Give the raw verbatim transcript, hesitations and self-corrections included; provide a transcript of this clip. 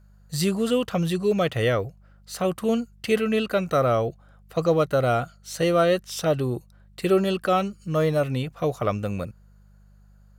जिगुजौ थामजिगु मायथाइयाव सावथुन थिरुनीलकांतरआव भागवतरआ शैवाइत साधु थिरुनीलकांत नयनारनि फाव खालामदोंमोन।